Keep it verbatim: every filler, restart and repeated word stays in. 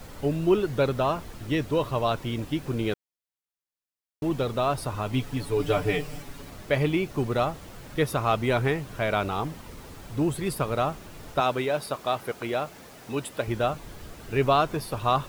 उम्मुल दरदा ये दो खवातीन की कुनियत। अबू दरदा सहाबी की ज़ौजा हैं। पहली कुबरा के सहाबिया हैं खैरा नाम, दूसरी सगरा ताबिया सक़ा फ़िक़िया मुजतहिदा रिवात सहाह